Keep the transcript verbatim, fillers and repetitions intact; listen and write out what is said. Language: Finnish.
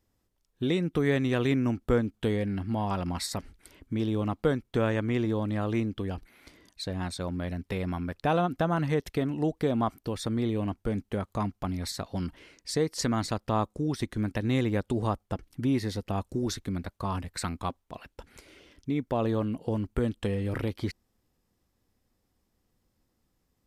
Lintujen ja linnunpönttöjen maailmassa. Miljoona pönttöä ja miljoonia lintuja. Sehän se on meidän teemamme. Tämän hetken lukema tuossa Miljoona pönttöä -kampanjassa on seitsemänsataakuusikymmentäneljätuhatta viisisataakuusikymmentäkahdeksan kappaletta. Niin paljon on pönttöjä jo rekisteröity.